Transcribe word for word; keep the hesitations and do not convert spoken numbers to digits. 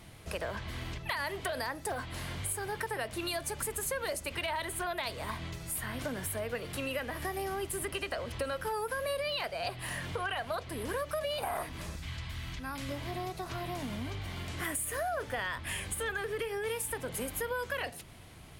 けど、なんとなんとその方が君を直接処分してくれはるそうなんや。最後の最後に君が長年追い続けてたお人の顔が見るんやで。ほらもっと喜びや。なんで震えてはるん？あ、そうか。その筆嬉しさと絶望から